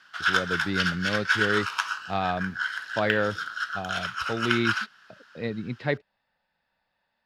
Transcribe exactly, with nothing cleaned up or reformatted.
whether it be in the military, um, fire, uh, police, any type